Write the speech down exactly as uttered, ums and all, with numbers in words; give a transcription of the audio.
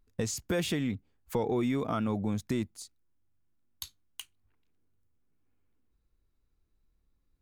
especially for Oyo and Ogun State.